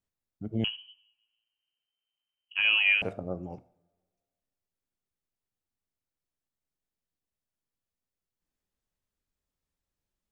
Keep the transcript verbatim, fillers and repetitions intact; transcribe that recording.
مم. عارف أنا الموضوع.